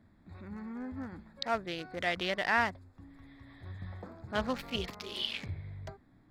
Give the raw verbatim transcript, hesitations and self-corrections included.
Mm-hmm. That would be a good idea to add. Level fifty.